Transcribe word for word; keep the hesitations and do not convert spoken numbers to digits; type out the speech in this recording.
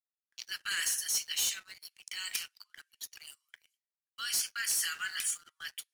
La pasta si lasciava lievitare ancora per tre ore, poi si passava alla formatura.